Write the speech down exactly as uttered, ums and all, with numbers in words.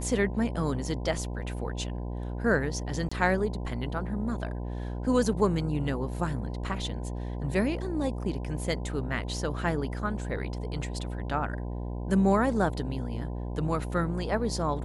considered my own as a desperate fortune, hers as entirely dependent on her mother, who was a woman you know of violent passions, and very unlikely to consent to a match so highly contrary to the interest of her daughter. The more I loved Amelia, the more firmly I resolved